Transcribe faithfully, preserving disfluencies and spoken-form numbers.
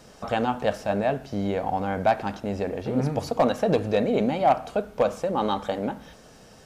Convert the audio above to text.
Entraîneur personnel, puis on a un bac en kinésiologie. Mm-hmm. C'est pour ça qu'on essaie de vous donner les meilleurs trucs possibles en entraînement.